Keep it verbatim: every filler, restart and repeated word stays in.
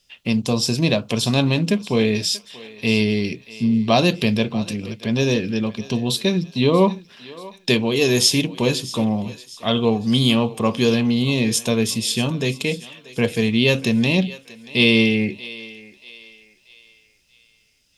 Entonces, mira, personalmente, pues eh, va a depender, como te digo, depende de, de lo que tú busques. Yo te voy a decir, pues, como algo mío, propio de mí, esta decisión de que preferiría tener, eh,